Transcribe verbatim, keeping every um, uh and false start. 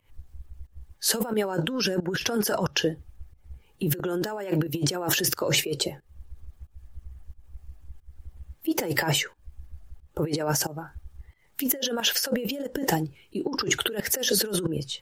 Sowa miała duże, błyszczące oczy i wyglądała, jakby wiedziała wszystko o świecie. Witaj, Kasiu, powiedziała sowa. Widzę, że masz w sobie wiele pytań i uczuć, które chcesz zrozumieć.